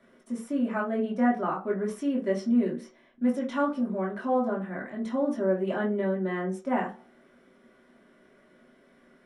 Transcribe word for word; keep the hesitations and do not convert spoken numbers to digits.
To see how Lady Dedlock would receive this news, Mister Tulkinghorn called on her and told her of the unknown man's death.